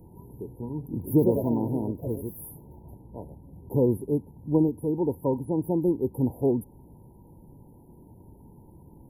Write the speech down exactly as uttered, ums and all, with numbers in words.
Get it from my hand, because it's, because it, when it's able to focus on something, it can hold